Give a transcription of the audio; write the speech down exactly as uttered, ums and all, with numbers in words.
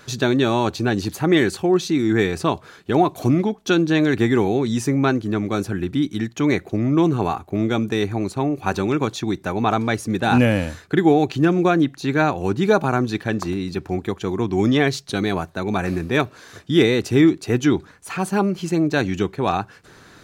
시장은요, 지난 이십삼일 서울시의회에서 영화 건국전쟁을 계기로 이승만 기념관 설립이 일종의 공론화와 공감대 형성 과정을 거치고 있다고 말한 바 있습니다. 네. 그리고 기념관 입지가 어디가 바람직한지 이제 본격적으로 논의할 시점에 왔다고 말했는데요. 이에 제주 사 삼 희생자 유족회와